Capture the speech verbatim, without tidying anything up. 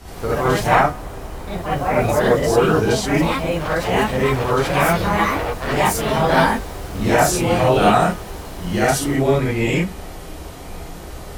For the first half? And the fourth quarter this week? Okay, first half. Okay, first half. Yes, we held on. Yes, we held on. Yes, we won the game.